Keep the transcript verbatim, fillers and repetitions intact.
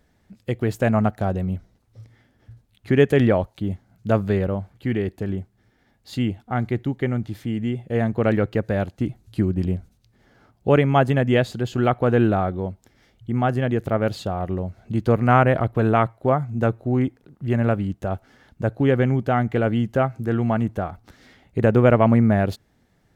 E questa è Non Academy. Chiudete gli occhi, davvero, chiudeteli. Sì, anche tu che non ti fidi e hai ancora gli occhi aperti, chiudili. Ora immagina di essere sull'acqua del lago, immagina di attraversarlo, di tornare a quell'acqua da cui viene la vita, da cui è venuta anche la vita dell'umanità e da dove eravamo immersi.